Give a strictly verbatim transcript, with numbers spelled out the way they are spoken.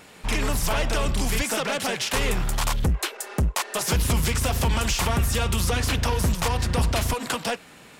Gehen uns weiter und du Wichser bleib halt stehen. Was willst du Wichser von meinem Schwanz? Ja, du sagst mir tausend Worte, doch davon kommt halt